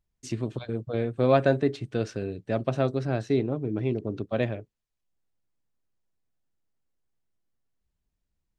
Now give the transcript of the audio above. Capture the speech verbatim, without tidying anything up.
Sí, fue, fue, fue, fue bastante chistoso. Te han pasado cosas así, ¿no? Me imagino, con tu pareja.